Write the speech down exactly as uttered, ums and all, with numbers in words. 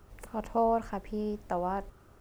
ขอโทษค่ะพี่แต่ว่า